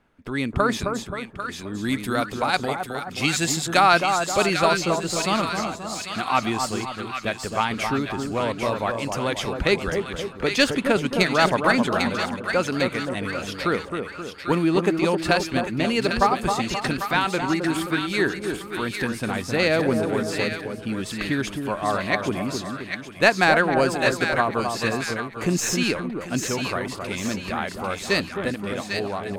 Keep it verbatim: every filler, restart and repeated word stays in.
Three in persons. Three in persons. We read throughout the Bible, Jesus is God, but he's also the Son of God. Now, obviously, that divine truth is well above our intellectual pay grade, but just because we can't wrap our brains around it doesn't make it any less true. When we look at the Old Testament, many of the prophecies confounded readers for years. For instance, in Isaiah, when the Lord said he was pierced for our iniquities, that matter was, as the proverb says, concealed until Christ came and died for our sins. Then it made a whole lot more